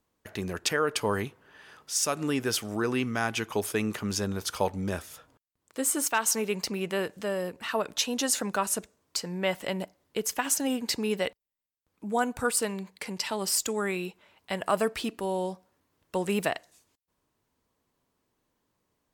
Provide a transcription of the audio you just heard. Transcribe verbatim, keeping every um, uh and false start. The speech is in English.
their territory, suddenly this really magical thing comes in, and it's called myth. This is fascinating to me, the the how it changes from gossip to myth. And it's fascinating to me that one person can tell a story and other people believe it.